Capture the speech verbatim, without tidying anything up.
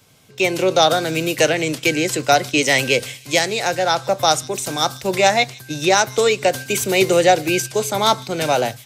केंद्रों द्वारा नवीनीकरण इनके लिए स्वीकार किए जाएंगे। यानी अगर आपका पासपोर्ट समाप्त हो गया है या तो इकतीस मई दो हज़ार बीस को समाप्त होने वाला है,